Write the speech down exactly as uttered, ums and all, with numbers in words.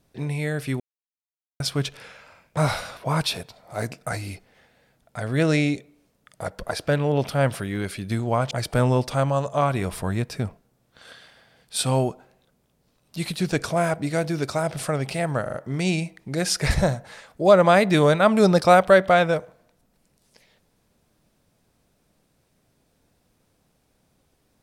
in here if you want, which uh, watch it. I I I really I, I spend a little time for you if you do watch. I spend a little time on the audio for you too. So you could do the clap. You got to do the clap in front of the camera. Me, this guy, what am I doing? I'm doing the clap right by the...